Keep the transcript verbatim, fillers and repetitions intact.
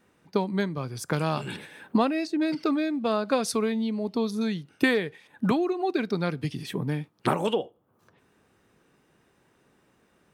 トメンバーですから、マネジメントメンバーがそれに基づいてロールモデルとなるべきでしょうね。なるほど。